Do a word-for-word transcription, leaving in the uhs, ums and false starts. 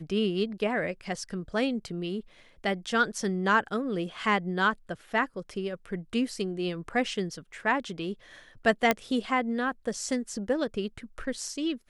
Indeed, Garrick has complained to me that Johnson not only had not the faculty of producing the impressions of tragedy, but that he had not the sensibility to perceive